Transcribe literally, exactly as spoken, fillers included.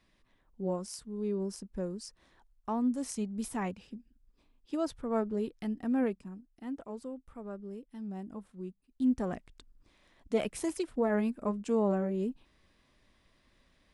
was, we will suppose, on the seat beside him. He was probably an American and also probably a man of weak intellect. The excessive wearing of jewelry